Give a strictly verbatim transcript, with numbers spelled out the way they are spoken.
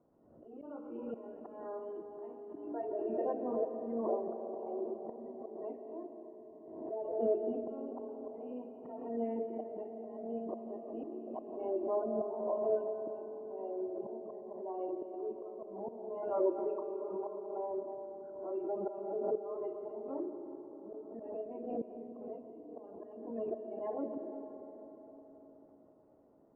In your opinion, um, I see by the literature review and my internet professor that uh, people are very covered understanding of the things and don't know other um, movements like the Quicksilver movement or the Quicksilver movement or even the knowledge movement. But uh, everything is connected, so I'm trying to make an analogy.